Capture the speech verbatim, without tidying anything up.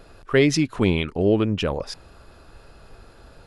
Crazy queen, old and jealous.